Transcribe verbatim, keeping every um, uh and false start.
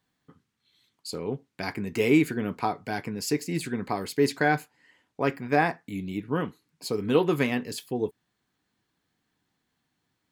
So back in the day, if you're going to pop back in the sixties, you're going to power a spacecraft like that, you need room. So the middle of the van is full of